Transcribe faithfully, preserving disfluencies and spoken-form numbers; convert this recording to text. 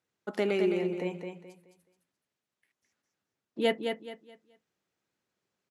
televidente. Y a, y a-